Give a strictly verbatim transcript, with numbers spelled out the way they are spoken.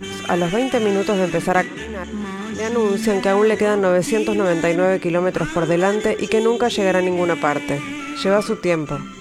A los veinte minutos de empezar a caminar, le anuncian que aún le quedan novecientos noventa y nueve kilómetros por delante y que nunca llegará a ninguna parte. Lleva su tiempo.